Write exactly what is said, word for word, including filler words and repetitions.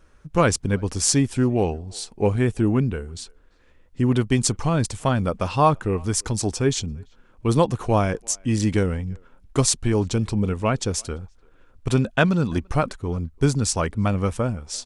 Had Bryce been able to see through walls or hear through windows, he would have been surprised to find that the Harker of this consultation was not the quiet, easygoing, gossipy old gentleman of Wrychester, but an eminently practical and businesslike man of affairs.